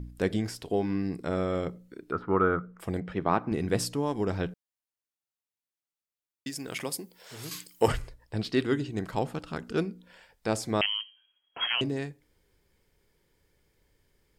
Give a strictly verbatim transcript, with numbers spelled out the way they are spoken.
Da ging es darum, äh, das wurde von einem privaten Investor, wurde halt diesen erschlossen. Mhm. Und dann steht wirklich in dem Kaufvertrag drin, dass man eine